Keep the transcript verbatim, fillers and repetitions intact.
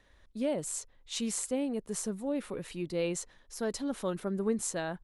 Yes, she's staying at the Savoy for a few days, so I telephoned from the Windsor.